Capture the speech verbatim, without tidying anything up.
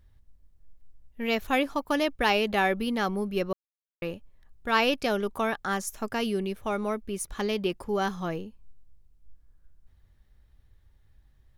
ৰেফাৰীসকলে প্ৰায়ে ডাৰ্বি নামও ব্যৱহাৰ কৰে, প্ৰায়ে তেওঁলোকৰ আঁচ থকা ইউনিফৰ্মৰ পিছফালে দেখুওৱা হয়।